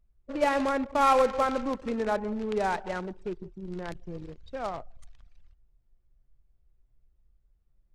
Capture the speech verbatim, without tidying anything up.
The I man forward from the Brooklyn to the New York, there I'm going to take it in and tell you. Sure.